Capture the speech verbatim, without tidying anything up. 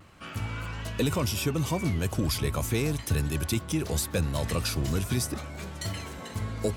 Eller kanskje København med koselige kaféer, trendy butikker og spennende attraksjoner frister?